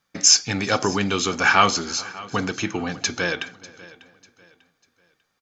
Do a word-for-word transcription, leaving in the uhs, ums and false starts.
Lights in the upper windows of the houses when the people went to bed.